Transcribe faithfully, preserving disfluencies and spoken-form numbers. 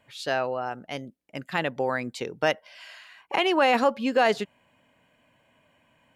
So, um, and, and kind of boring too. But anyway, I hope you guys are